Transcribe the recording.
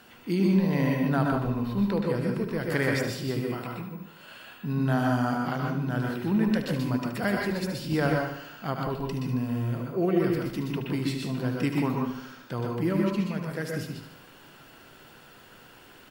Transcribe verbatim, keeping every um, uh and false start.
είναι να απομονωθούν τα οποιαδήποτε ακραία στοιχεία υπάρχουν, να αναλυθούν τα κινηματικά εκείνα στοιχεία από την όλη αυτή την κινητοποίηση των κατοίκων, τα οποία όμως κινηματικά στοιχεία